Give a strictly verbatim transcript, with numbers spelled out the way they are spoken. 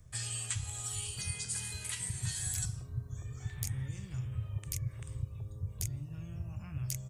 So, yun lang. Yun lang yung ano.